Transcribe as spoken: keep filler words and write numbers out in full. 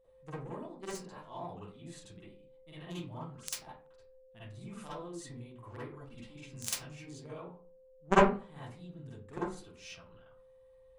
The world isn't at all what it used to be, in any one respect, and you fellows who made great reputations centuries ago wouldn't have even the ghost of shown